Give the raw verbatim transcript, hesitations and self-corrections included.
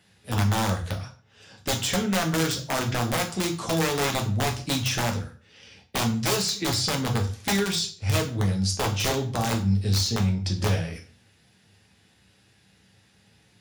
in America. The two numbers are directly correlated with each other. And this is some of the fierce headwinds that Joe Biden is seeing today.